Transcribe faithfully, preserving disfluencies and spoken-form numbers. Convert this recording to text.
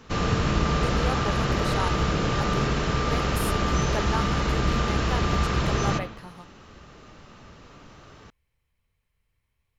ਦੁਨੀਆ ਬਹੁਤ ਵਿਸ਼ਾਲ ਹੈ ਅਤੇ ਮੈਂ ਇਸ ਸਮੇਂ ਇਕੱਲਾ ਹਾਂ ਕਿਉਂਕਿ ਮੈਂ ਘਰ ਵਿੱਚ ਇਕੱਲਾ ਬੈਠਾ ਹਾਂ।